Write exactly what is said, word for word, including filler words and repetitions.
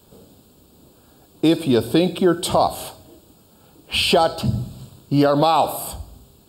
If you think you're tough, shut your mouth.